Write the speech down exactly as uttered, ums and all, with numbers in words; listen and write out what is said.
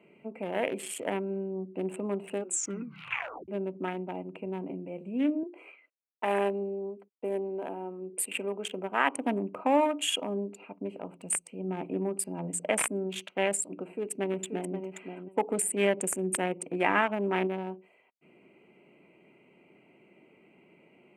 Okay, ich, ähm, bin fünfundvierzig, Mhm. lebe mit meinen beiden Kindern in Berlin, ähm, bin, ähm, psychologische Beraterin und Coach und habe mich auf das Thema emotionales Essen, Stress und Gefühlsmanagement Gefühlsmanagement. fokussiert. Das sind seit Jahren meine